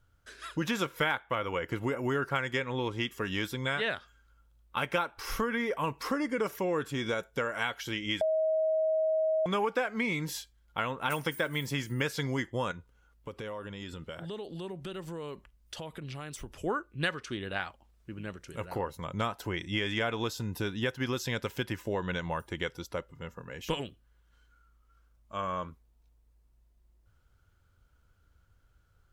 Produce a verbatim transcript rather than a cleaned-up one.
Which is a fact, by the way, because we we were kind of getting a little heat for using that. Yeah. I got pretty on pretty good authority that they're actually easy. I don't know what that means. I don't I don't think that means he's missing week one, but they are going to ease him back. Little little bit of a Talking Giants report. Never tweet it out. We would never tweet it out. Of course not. Not tweet. Yeah, you got to listen to. You have to be listening at the fifty-four minute mark to get this type of information. Boom. Um.